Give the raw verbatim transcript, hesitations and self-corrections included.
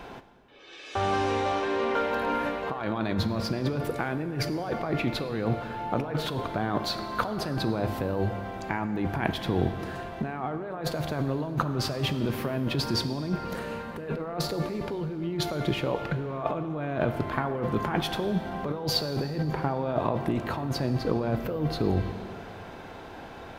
Hi, my name is Martin Ainsworth, and in this Lightbag tutorial I'd like to talk about content-aware fill and the patch tool. Now, I realised after having a long conversation with a friend just this morning that there are still people who use Photoshop who are unaware of the power of the patch tool, but also the hidden power of the content-aware fill tool.